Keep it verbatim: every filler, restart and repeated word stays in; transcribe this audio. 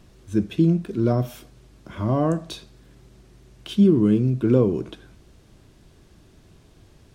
The pink love heart keyring glowed.